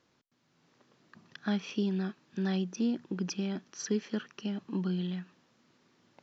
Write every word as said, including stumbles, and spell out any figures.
афина найди где циферки были